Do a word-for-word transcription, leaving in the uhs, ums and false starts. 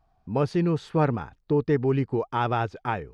मसिनो स्वरमा तोतेबोलीको आवाज आयो।